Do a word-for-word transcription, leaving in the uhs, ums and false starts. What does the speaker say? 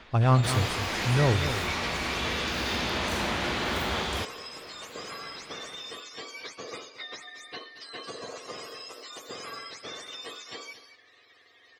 I answered, no.